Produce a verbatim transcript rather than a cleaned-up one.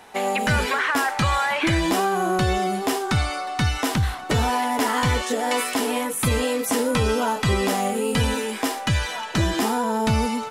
You broke my heart, boy. No, but I just can't seem to walk away.